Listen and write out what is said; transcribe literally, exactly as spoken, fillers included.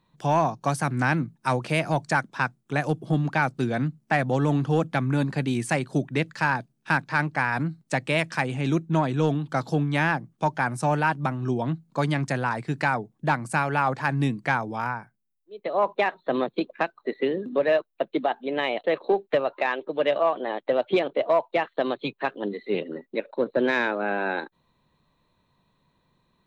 พอก็สำนั้นเอาแค่ออกจากพักและอบรมกล่าวเตือนแต่บ่ลงโทษดำเนินคดีใส่คุกเด็ดขาดหากทางการจะแก้ไขให้ลดน้อยลงก็คงยากเพราะการซ้อลาดบังหลวงก็ยังจะหลายคือเก่าดังชาวลาวท่านหนึ่งกล่าวว่ามีแต่ออกจากสมาชิกพรรคซื่อๆบ่ได้ปฏิบัติวินัยใส่คุกแต่ว่าการก็บ่ได้ออกนะแต่ว่าเพียงแต่ออกจากสมาชิกพรรคมันซื่อๆอยากโฆษณาว่า